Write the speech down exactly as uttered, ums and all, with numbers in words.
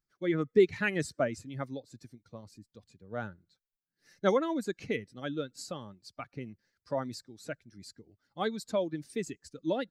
where you have a big hangar space and you have lots of different classes dotted around. Now, when I was a kid and I learnt science back in primary school, secondary school, I was told in physics that light